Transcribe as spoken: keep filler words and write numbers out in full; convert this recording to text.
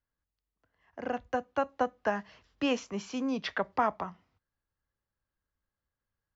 рататата песня синичка папа